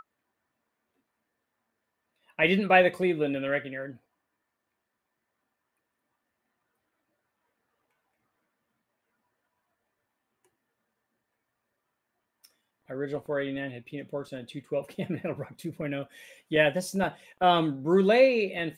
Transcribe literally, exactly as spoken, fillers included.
I didn't buy the Cleveland in the Wrecking Yard. Original four eighty-nine had peanut porks and a two twelve Cam Edelbrock two point oh. Yeah, this is not um, Brule and